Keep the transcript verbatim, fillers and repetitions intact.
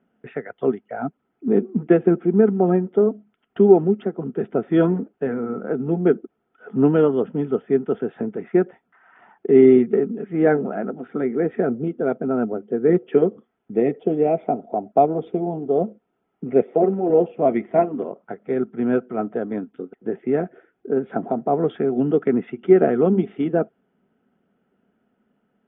Iglesia Católica, desde el primer momento tuvo mucha contestación el, el número, el número dos mil doscientos sesenta y siete. Y decían, bueno, pues la Iglesia admite la pena de muerte. De hecho, de hecho ya San Juan Pablo segundo reformuló suavizando aquel primer planteamiento. Decía eh, San Juan Pablo segundo que ni siquiera el homicida